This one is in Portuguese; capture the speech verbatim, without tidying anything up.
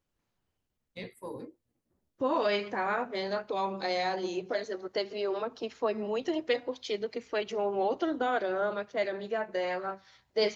E foi. Foi, tá vendo atual, é, ali, por exemplo, teve uma que foi muito repercutido, que foi de um outro dorama, que era amiga dela,